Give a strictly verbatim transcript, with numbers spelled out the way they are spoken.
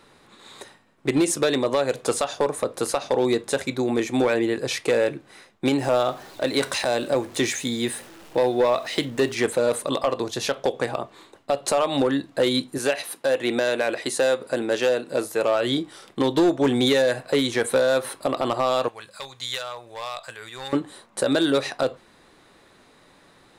بالنسبة لمظاهر التصحر، فالتصحر يتخذ مجموعة من الأشكال، منها الإقحال أو التجفيف وهو حدة جفاف الأرض وتشققها، الترمل أي زحف الرمال على حساب المجال الزراعي، نضوب المياه أي جفاف الأنهار والأودية والعيون، تملح